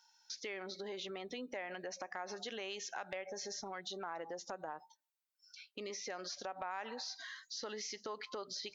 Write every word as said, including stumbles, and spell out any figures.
os termos do regimento interno desta Casa de Leis, aberta a sessão ordinária desta data. Iniciando os trabalhos, solicitou que todos ficassem